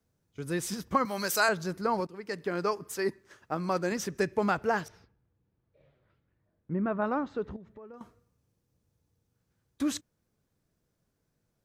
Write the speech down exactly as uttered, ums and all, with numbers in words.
Je veux dire, si ce n'est pas un bon message, dites-le, on va trouver quelqu'un d'autre. Tu sais. À un moment donné, c'est peut-être pas ma place. Mais ma valeur ne se trouve pas là. Tout ce